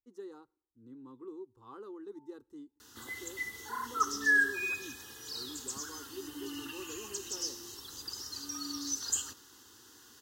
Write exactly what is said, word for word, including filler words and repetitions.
ಜಯ, ನಿಮ್ ಮಗಳು ಬಹಳ ಒಳ್ಳೆ ವಿದ್ಯಾರ್ಥಿ. ಯಾವಾಗ್ಲೂ ಹೇಳ್ತಾಳೆ.